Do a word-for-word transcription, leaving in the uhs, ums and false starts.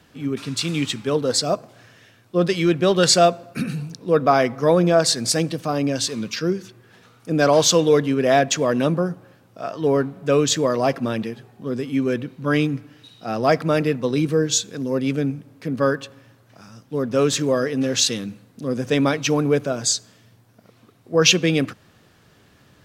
You would continue to build us up. Lord, that you would build us up, Lord, by growing us and sanctifying us in the truth. And that also, Lord, you would add to our number, uh, Lord, those who are like-minded. Lord, that you would bring uh, like-minded believers and, Lord, even convert, uh, Lord, those who are in their sin. Lord, that they might join with us, worshiping and